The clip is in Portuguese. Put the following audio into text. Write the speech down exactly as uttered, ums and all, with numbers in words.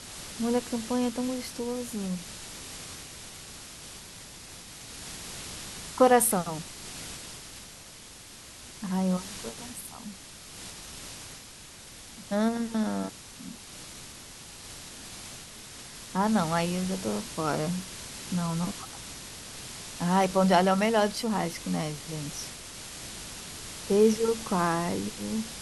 Olha, a campanha é tão gostoso. Coração. Ai, eu amo coração. Ah, ah, não, aí eu já tô fora. Não, não. Ai, pão de alho é o melhor de churrasco, né, gente? Queijo coalho.